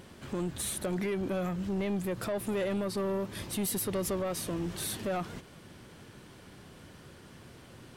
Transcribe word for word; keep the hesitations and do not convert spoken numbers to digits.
Und dann geben, äh, nehmen wir, kaufen wir immer so Süßes oder sowas und ja.